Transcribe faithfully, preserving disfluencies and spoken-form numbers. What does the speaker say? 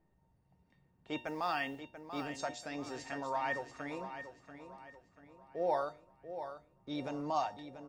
Keep in mind, keep in mind even such things as hemorrhoidal cream or, or even mud. Even